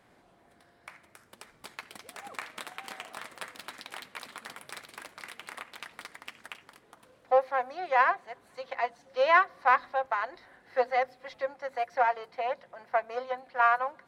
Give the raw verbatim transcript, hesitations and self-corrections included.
Pro Familia setzt sich als der Fachverband für selbstbestimmte Sexualität und Familienplanung